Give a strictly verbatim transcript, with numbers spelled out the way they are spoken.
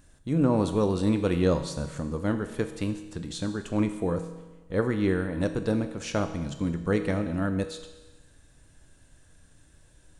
You know as well as anybody else that from November fifteenth to December twenty-fourth, every year an epidemic of shopping is going to break out in our midst.